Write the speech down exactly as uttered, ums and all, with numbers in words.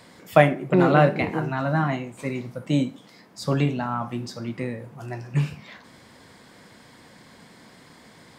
Fine, இப்போ நல்லா இருக்கேன். அதனால தான் சரி இதை பற்றி சொல்லிடலாம் அப்படின்னு சொல்லிட்டு வந்தேன் நான்.